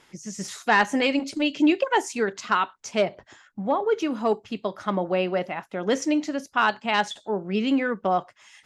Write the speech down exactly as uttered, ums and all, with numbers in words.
because this is fascinating to me. Can you give us your top tip? What would you hope people come away with after listening to this podcast or reading your book